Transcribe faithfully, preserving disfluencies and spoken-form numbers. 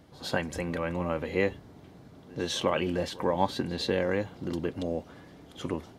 Same thing going on over here. There's slightly less grass in this area, a little bit more sort of